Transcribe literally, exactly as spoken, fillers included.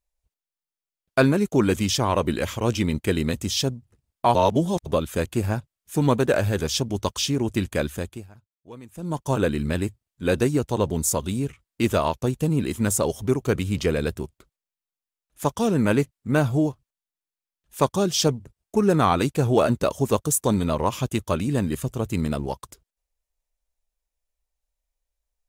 الملك الذي شعر بالإحراج من كلمات الشاب أعطاه بعض الفاكهة، ثم بدأ هذا الشاب تقشير تلك الفاكهة، ومن ثم قال للملك: لدي طلب صغير، إذا أعطيتني الإذن سأخبرك به جلالتك. فقال الملك: ما هو؟ فقال الشاب: كل ما عليك هو أن تأخذ قسطا من الراحة قليلا لفترة من الوقت.